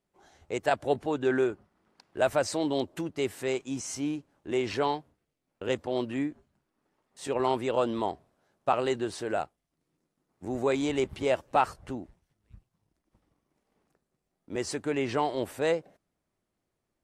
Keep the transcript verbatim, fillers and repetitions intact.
est à propos de le, la façon dont tout est fait ici, les gens répondu sur l'environnement. Parlez de cela. Vous voyez les pierres partout. Mais ce que les gens ont fait,